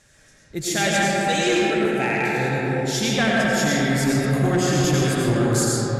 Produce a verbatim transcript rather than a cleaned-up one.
It's Shy's favorite faction. She got to choose, and of course she chose Forks.